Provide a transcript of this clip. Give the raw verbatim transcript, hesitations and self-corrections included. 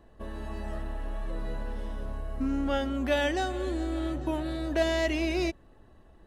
मंगलम पुंडरी।